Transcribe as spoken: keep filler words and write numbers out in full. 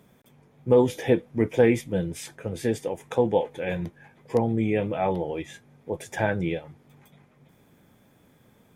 Most hip replacements consist of cobalt and chromium alloys, or titanium.